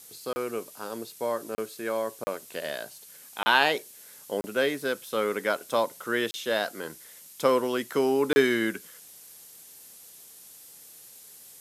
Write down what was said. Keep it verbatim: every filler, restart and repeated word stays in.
Episode of I'm a Spartan O C R podcast. Alright, on today's episode, I got to talk to Chris Chapman. Totally cool dude.